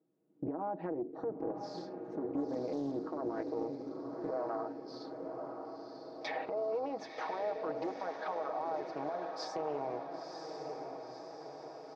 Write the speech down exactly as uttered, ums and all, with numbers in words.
God had a purpose for giving Amy Carmichael brown eyes. Amy's prayer for different color eyes might seem